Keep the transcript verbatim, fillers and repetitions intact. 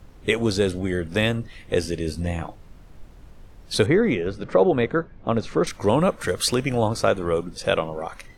It was as weird then as it is now. So here he is, the troublemaker, on his first grown-up trip, sleeping alongside the road with his head on a rock.